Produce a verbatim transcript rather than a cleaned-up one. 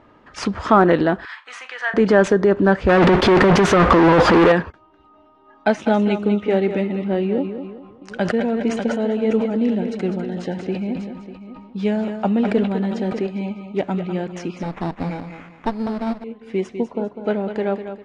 सुभान अल्लाह। इसी के साथ इजाज़त दे, अपना ख्याल रखिएगा। जज़ाकल्लाहु खैर। अस्सलाम वालेकुम प्यारे बहन भाइयों, अगर आप इस्तिखारा या रूहानी इलाज करवाना चाहते हैं या अमल करवाना चाहते हैं या अमलियात सीखना चाहते हैं तो फेसबुक पर आकर आप